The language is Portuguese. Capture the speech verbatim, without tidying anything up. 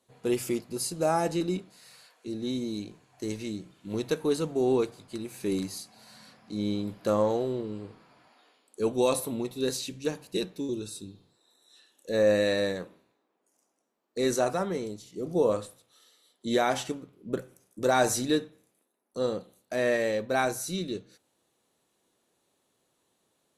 prefeito da cidade, ele, ele teve muita coisa boa aqui que ele fez. E então eu gosto muito desse tipo de arquitetura, assim. É, exatamente, eu gosto. E acho que Bra- Brasília, ah, é, Brasília